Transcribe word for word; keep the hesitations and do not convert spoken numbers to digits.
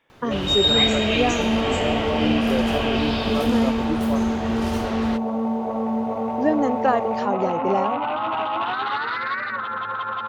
อ่านหนังสือพิมพ์หรือยัง? เคยครับ วันนี้ผมอ่านมีข่าวไหม? ประยุทธ์ก่อน เรื่องนั้นกลายเป็นข่าวใหญ่ไปแล้ว